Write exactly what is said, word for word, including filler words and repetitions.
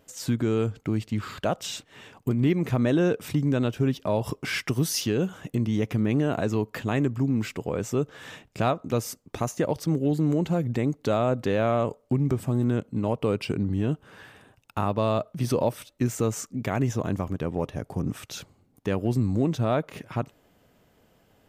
Züge durch die Stadt. Und neben Kamelle fliegen dann natürlich auch Strüsschen in die Jeckemenge, also kleine Blumensträuße. Klar, das passt ja auch zum Rosenmontag, denkt da der unbefangene Norddeutsche in mir. Aber wie so oft ist das gar nicht so einfach mit der Wortherkunft. Der Rosenmontag hat